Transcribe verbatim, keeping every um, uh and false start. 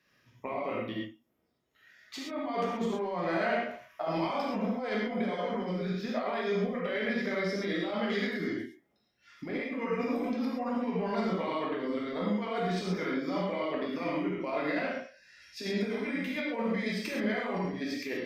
Property. சின்ன bathroom சொல்லுவாங்க, மாதம் ரூபாய் எப்படி அப்ரூவ் வந்துருச்சு. ஆனா இது கூட ட்ரைனேஜ் கனெக்ஷன் எல்லாமே இருக்குது. மெயின் ரோட்ல இருந்து கொஞ்சம் போனதுக்கு போனா இந்த ப்ராப்பர்ட்டி வந்துருக்கு. ரொம்ப டிஸ்டன்ஸ் கிடையாது. இதுதான் ப்ராப்பர்ட்டி தான் வீடு பாருங்க. சரி, இந்த வீடு கீழே ஒன் பிஹெச்கே மேல ஒன் பிஹெச்கே